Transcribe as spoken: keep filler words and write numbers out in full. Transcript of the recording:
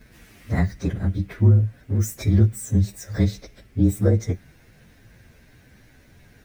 Nach dem Abitur wusste Lutz nicht so recht, wie es weitergeht.